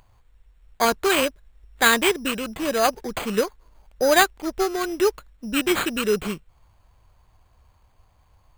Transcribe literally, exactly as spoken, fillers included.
অতএব তাঁদের বিরুদ্ধে রব উঠিল, ওরা কূপমণ্ডূক বিদেশী বিরোধী।